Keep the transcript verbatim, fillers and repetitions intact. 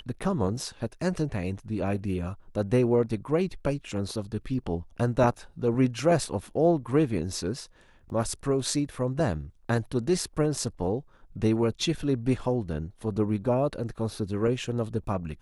The commons had entertained the idea that they were the great patrons of the people and that the redress of all grievances must proceed from them, and to this principle they were chiefly beholden for the regard and consideration of the public.